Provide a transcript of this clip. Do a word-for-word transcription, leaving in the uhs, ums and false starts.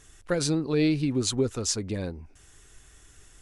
Presently he was with us again.